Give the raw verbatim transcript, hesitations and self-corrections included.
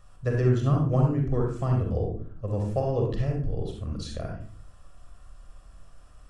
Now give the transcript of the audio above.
that there is not one report findable of a fall of tadpoles from the sky.